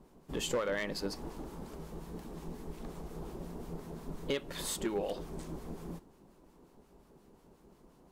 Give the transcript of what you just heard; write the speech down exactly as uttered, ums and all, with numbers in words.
destroy their anuses. Ip stool.